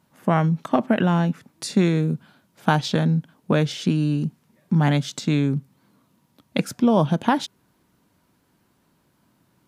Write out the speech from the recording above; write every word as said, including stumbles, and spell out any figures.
from corporate life to fashion, where she managed to explore her passion.